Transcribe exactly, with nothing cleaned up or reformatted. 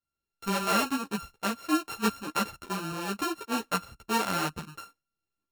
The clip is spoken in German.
Der Laden ist offen zwischen acht Uhr morgens und acht Uhr abends.